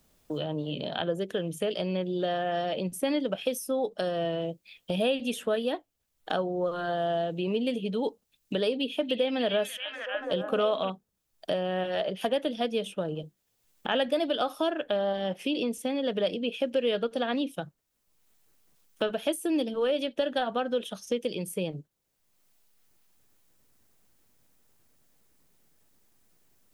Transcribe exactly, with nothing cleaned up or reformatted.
يعني على ذكر المثال ان الانسان اللي بحسه آه، هادي شويه او آه، بيميل للهدوء، بلاقيه بيحب دايما الرسم، القراءه، آه، الحاجات الهاديه شويه. على الجانب الاخر آه، في الانسان اللي بلاقيه بيحب الرياضات العنيفه. فبحس ان الهوايه دي بترجع برضو لشخصيه الانسان.